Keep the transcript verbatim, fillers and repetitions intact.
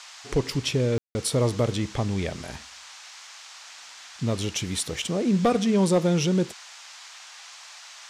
poczucie, że coraz bardziej panujemy nad rzeczywistością. A im bardziej ją zawężymy,